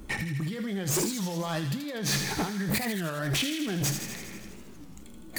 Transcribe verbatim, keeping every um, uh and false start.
giving us evil ideas, undercutting our achievements.